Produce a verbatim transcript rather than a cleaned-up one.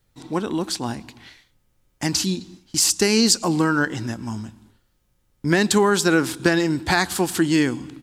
what it looks like. And he, he stays a learner in that moment. Mentors that have been impactful for you,